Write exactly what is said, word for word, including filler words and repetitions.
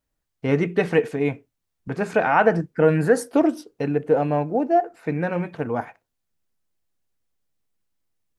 هي دي بتفرق في ايه؟ بتفرق عدد الترانزستورز اللي بتبقى موجودة في النانومتر الواحد.